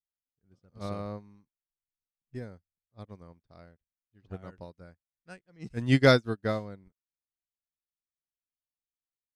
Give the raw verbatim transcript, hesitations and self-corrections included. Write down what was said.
in this episode? Um, yeah. I don't know. I'm tired. You've been up all day. No, I mean, and you guys were going